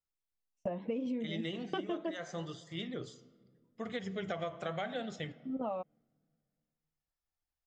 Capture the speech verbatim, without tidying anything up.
Sério, Ele Júlia? nem viu a criação dos filhos, porque, tipo, ele tava trabalhando sempre. Nossa.